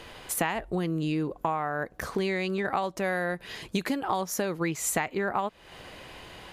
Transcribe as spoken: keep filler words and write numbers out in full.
set when you are clearing your altar. You can also reset your altar.